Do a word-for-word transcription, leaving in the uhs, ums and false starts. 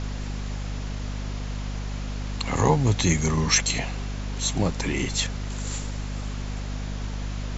роботы игрушки смотреть